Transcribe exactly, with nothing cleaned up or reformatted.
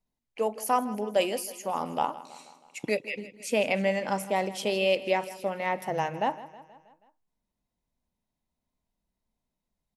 doksan buradayız şu anda. Çünkü şey Emre'nin askerlik şeyi bir hafta sonra ertelendi.